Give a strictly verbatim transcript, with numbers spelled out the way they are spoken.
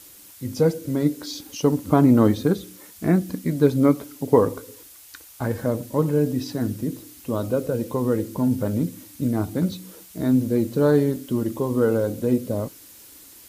It just makes some funny noises and it does not work. I have already sent it to a data recovery company in Athens and they try to recover data.